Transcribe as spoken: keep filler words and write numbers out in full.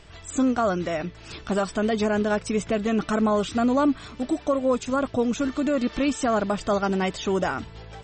сынга алынды. Казакстанда жарандык активисттердин кармалышынан улам укук коргоочулар коңшу өлкөдө репрессиялар башталганын айтышууда.